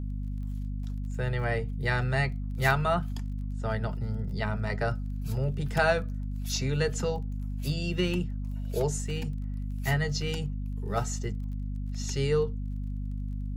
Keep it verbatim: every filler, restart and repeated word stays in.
So anyway, Yanmeg, Yanma, sorry, not Yanmega, Morpeko, Chew-Little, Eevee, Horsey, Energy, Rusted Shield,